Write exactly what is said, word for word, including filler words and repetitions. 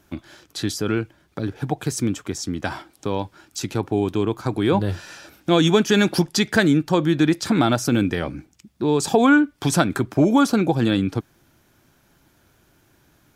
질서를 빨리 회복했으면 좋겠습니다. 또 지켜보도록 하고요. 네. 어, 이번 주에는 굵직한 인터뷰들이 참 많았었는데요. 또 서울, 부산 그 보궐선거 관련한 인터뷰